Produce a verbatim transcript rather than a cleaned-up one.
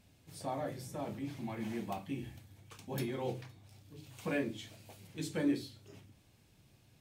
सारा हिस्सा अभी हमारे लिए बाकी है, वह यूरोप, फ्रेंच, स्पेनिश,